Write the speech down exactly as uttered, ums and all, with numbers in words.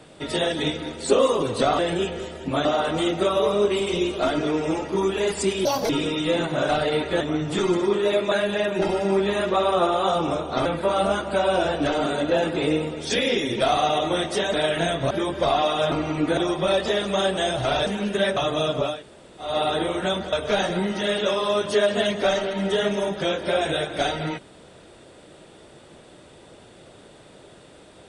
चले सो जाही मनी गौरी अनुकूल सी हाय कंजूल मल मूल वाम अनपह न लगे श्री राम चरण भुपांगु भज मन हंद्र भव आरुणम कंज लोचन कंज मुख कर कंज